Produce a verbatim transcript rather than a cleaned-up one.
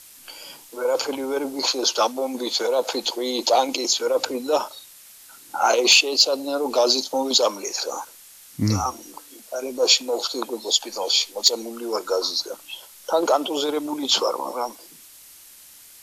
ვერაფერი ვერ გიხსენს დამბომბით, ვერაფერი ტყვი, ტანკით, ვერაფერი და აი შეეცადნენ რომ გაზით მოვიწამლიეთ რა. და გარებაში მოვხდები ჰოსპიტალში, მოწამული ვარ გაზისგან. თან კანტუზირებულიც ვარ, მაგრამ